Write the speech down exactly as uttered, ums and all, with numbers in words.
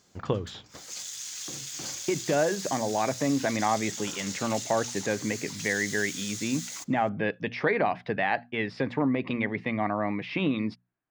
close. It does on a lot of things. I mean, obviously, internal parts, it does make it very, very easy. Now, the, the trade-off to that is since we're making everything on our own machines,